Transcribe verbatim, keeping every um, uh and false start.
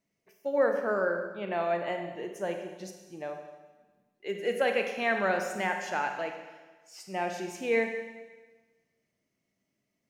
four of her, you know, and, and it's like just, you know, it's it's like a camera snapshot. Like now she's here.